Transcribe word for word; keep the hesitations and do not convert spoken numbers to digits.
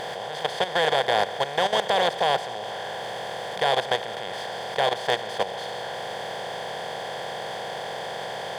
This was so great about God. When no one thought it was possible, God was making peace. God was saving souls.